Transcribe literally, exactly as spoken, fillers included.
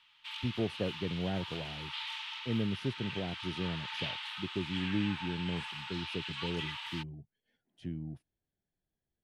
people start getting radicalized, and then the system collapses in on itself because you lose your most basic ability to to